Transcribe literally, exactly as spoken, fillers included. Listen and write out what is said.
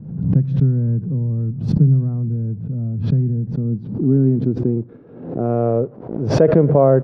texture it or spin around it, uh, shade it. So it's really interesting. Uh, the second part